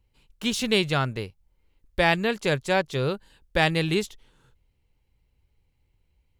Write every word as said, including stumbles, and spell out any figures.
किश नेईं जानदे। पैनल चर्चा च पैनलिस्ट